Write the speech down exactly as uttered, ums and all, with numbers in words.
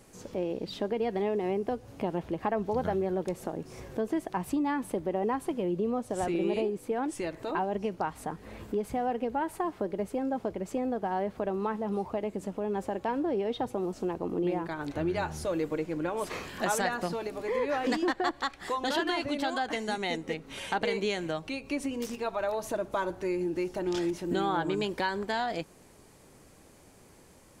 Eh, yo quería tener un evento que reflejara un poco ah. también lo que soy. Entonces así nace, pero nace que vinimos en la sí, primera edición ¿cierto? A ver qué pasa. Y ese a ver qué pasa fue creciendo, fue creciendo, cada vez fueron más las mujeres que se fueron acercando y hoy ya somos una comunidad. Me encanta. Mirá, Sole, por ejemplo, vamos a hablar, Sole, porque te veo ahí con no, yo estoy escuchando no... atentamente, aprendiendo. Eh, ¿qué, ¿Qué significa para vos ser parte de esta nueva edición? No, a mí me encanta.